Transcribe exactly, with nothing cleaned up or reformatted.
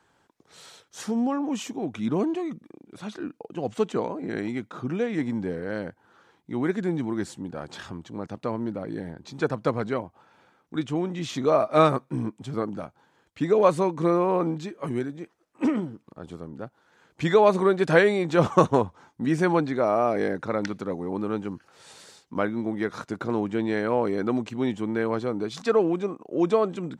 숨을 못 쉬고 이런 적이 사실 좀 없었죠. 예, 이게 근래 얘기인데 이게 왜 이렇게 되는지 모르겠습니다. 참 정말 답답합니다. 예, 진짜 답답하죠. 우리 조은지 씨가 아, 음, 죄송합니다. 비가 와서 그런지 아, 왜 이러지? 아 죄송합니다. 비가 와서 그런지 다행히 저 미세먼지가 예, 가라앉았더라고요. 오늘은 좀 맑은 공기가 가득한 오전이에요. 예, 너무 기분이 좋네요 하셨는데 실제로 오전 오전 좀